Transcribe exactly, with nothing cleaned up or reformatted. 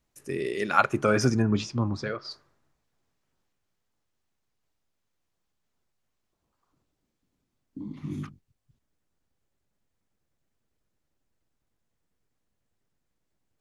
este, el arte y todo eso, tienes muchísimos museos.